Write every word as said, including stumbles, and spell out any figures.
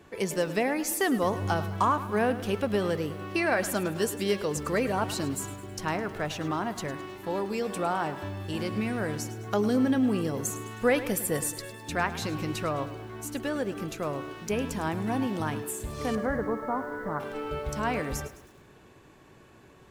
is the very symbol of off-road capability. Here are some of this vehicle's great options: tire pressure monitor, four-wheel drive, heated mirrors, aluminum wheels, brake assist, traction control, stability control, daytime running lights, convertible soft top, tires,